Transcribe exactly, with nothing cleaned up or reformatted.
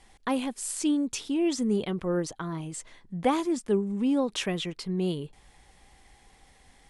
I have seen tears in the Emperor's eyes. That is the real treasure to me.